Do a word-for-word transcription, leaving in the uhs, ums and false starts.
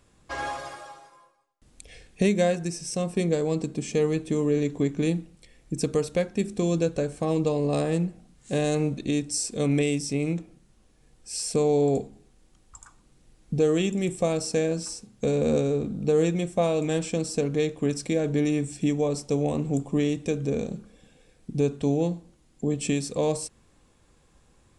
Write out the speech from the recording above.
Hey guys, this is something I wanted to share with you really quickly. It's a perspective tool that I found online and it's amazing. So the README file says, uh, the README file mentions Sergei Kritsky. I believe he was the one who created the, the tool, which is awesome.